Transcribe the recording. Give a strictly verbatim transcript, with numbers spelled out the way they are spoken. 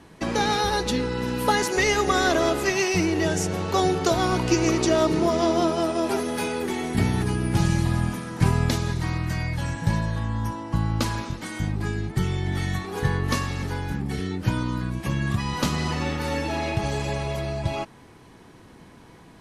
Faz mil maravilhas com um toque de amor.